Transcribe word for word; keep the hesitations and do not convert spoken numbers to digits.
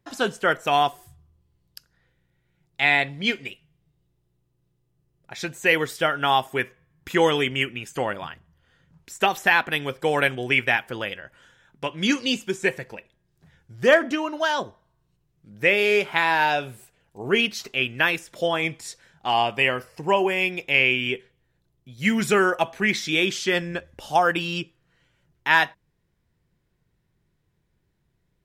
Episode starts off, and mutiny. I should say we're starting off with purely mutiny storyline. Stuff's happening with Gordon, we'll leave that for later. But mutiny specifically, they're doing well. They have reached a nice point. Uh, they are throwing a user appreciation party at